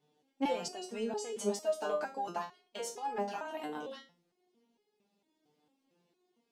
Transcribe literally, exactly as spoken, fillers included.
neljästoista seitsemästoista lokakuuta Espoon Metro Areenalla.